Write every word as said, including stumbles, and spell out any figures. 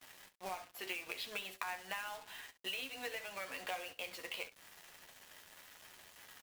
want to do, which means I'm now leaving the living room and going into the kitchen.